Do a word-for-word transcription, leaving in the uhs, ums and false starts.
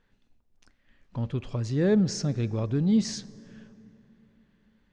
Quant au troisième, Saint Grégoire de Nice,